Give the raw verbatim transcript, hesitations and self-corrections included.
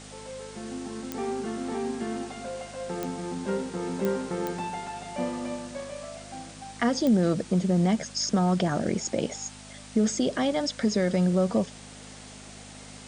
As you move into the next small gallery space, you'll see items preserving local